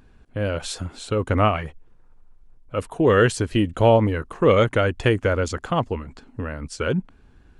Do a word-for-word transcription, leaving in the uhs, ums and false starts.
Yes, so can I. Of course, if he'd call me a crook, I'd take that as a compliment, Rand said.